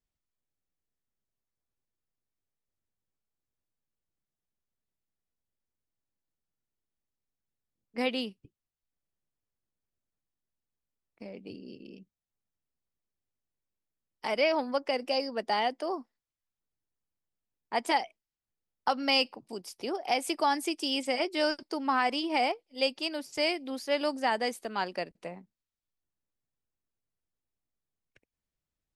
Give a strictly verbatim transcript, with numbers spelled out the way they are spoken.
घड़ी। घड़ी। अरे होमवर्क करके आई बताया तो। अच्छा, अब मैं एक पूछती हूँ, ऐसी कौन सी चीज है जो तुम्हारी है लेकिन उससे दूसरे लोग ज्यादा इस्तेमाल करते हैं?